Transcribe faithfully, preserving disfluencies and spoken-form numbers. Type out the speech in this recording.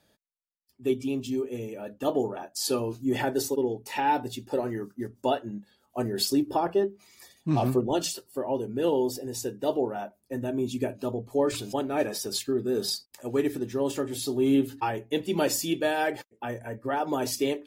they deemed you a, a double rat. So you had this little tab that you put on your, your button on your sleeve pocket mm-hmm. uh, for lunch for all the meals, and it said double rat, and that means you got double portions. One night I said, screw this. I waited for the drill instructors to leave. I emptied my sea bag. I, I grabbed my stamp